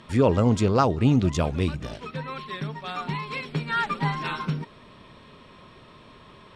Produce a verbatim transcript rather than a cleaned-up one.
Violão de Laurindo de Almeida.